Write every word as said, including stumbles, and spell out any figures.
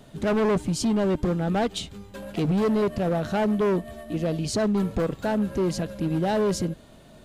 Entramos a la oficina de Pronamach, que viene trabajando y realizando importantes actividades en